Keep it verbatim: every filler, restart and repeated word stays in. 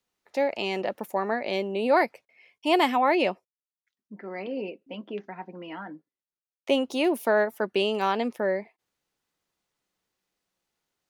actor and a performer in New York. Hannah, how are you? Great. Thank you for having me on. Thank you for, for being on and for